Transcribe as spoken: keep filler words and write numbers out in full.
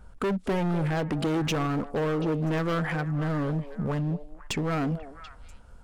Good thing you had the gauge on, or would never have known when to run.